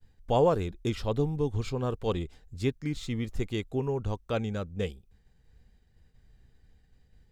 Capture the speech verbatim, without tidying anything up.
পাওয়ারের এই সদম্ভ ঘোষণার পরে জেটলির শিবির থেকে কোনও ঢক্কানিনাদ নেই